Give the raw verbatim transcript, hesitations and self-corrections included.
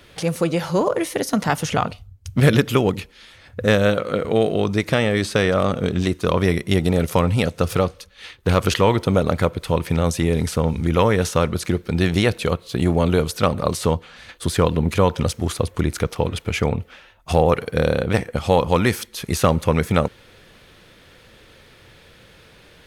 få gehör för ett sånt här förslag? Väldigt låg. Eh, och, och det kan jag ju säga lite av egen erfarenhet, därför att det här förslaget om mellankapitalfinansiering som vi la i S arbetsgruppen, det vet jag att Johan Löfstrand, alltså Socialdemokraternas bostadspolitiska talesperson, har, eh, har, har lyft i samtal med finans.